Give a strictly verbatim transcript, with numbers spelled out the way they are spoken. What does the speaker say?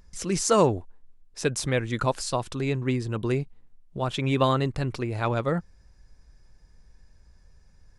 "Precisely so," said Smerdyakov softly and reasonably, watching Ivan intently, however.